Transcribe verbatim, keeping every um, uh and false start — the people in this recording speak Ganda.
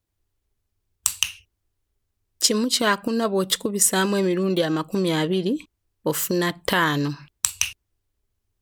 Kimu kyakuna bw'okikubisaamu emirundi amakumi abiri ofuna ttaano.